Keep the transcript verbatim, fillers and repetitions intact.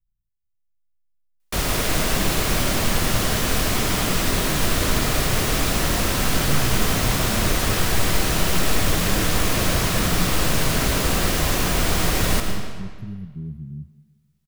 Criador, né?